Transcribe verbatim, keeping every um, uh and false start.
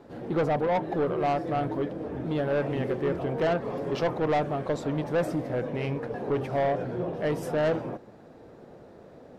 Igazából akkor látnánk, hogy milyen eredményeket értünk el, és akkor látnánk azt, hogy mit veszíthetnénk, hogyha egyszer